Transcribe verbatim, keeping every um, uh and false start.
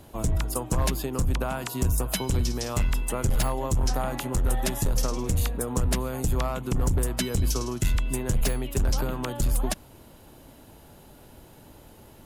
São Paulo sem novidade, essa fuga de meiota. Droga de Raul à vontade, manda descer essa lute. Meu mano é enjoado, não bebe absolute. Mina quer me ter na cama, desculpa.